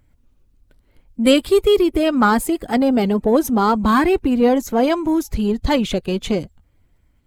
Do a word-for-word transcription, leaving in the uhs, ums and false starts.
દેખીતી રીતે, માસિક અને મેનોપોઝમાં ભારે પિરિયડ સ્વયંભૂ સ્થિર થઈ શકે છે.